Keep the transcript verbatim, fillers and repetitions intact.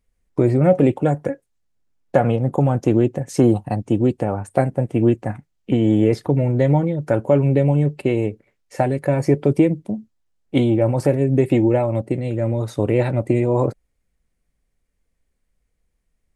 Pues una película ta- también como antigüita, sí, antigüita, bastante antigüita. Y es como un demonio, tal cual un demonio que sale cada cierto tiempo y digamos él es desfigurado, no tiene digamos orejas, no tiene ojos.